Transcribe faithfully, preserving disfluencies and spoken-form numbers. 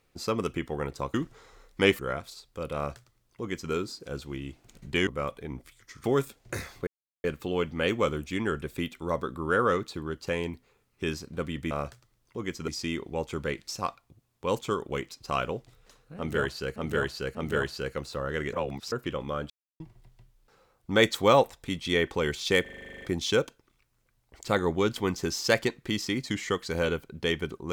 Some of the people we're going to talk to may drafts, but uh, we'll get to those as we do about in future. Fourth, we had Floyd Mayweather Junior defeat Robert Guerrero to retain his W B C. Uh, we'll get to the W B C welterweight t- welterweight title. I'm very sick. I'm very sick. I'm very sick. I'm sorry. I gotta get home, sir, if you don't mind. May twelfth, P G A Players Championship. Tiger Woods wins his second P C, two strokes ahead of David